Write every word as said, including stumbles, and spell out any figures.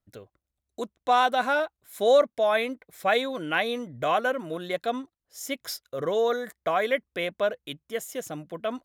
उत्पादः four point five nine dollar मूल्यकं six roll toilet paper इत्यस्य सम्पुटम्